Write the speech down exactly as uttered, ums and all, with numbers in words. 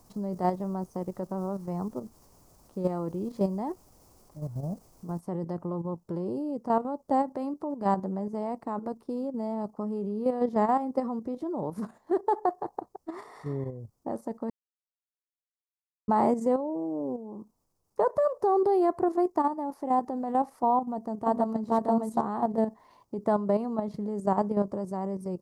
continuidade a uma série que eu tava vendo, que é a Origem, né? Uhum. Uma série da Globoplay, e tava até bem empolgada, mas aí acaba que, né, a correria eu já interrompi de novo. Sim. Essa coisa. Mas eu tô tentando aí aproveitar, né, o feriado da melhor forma, tentar dar uma descansada e também uma agilizada em outras áreas aí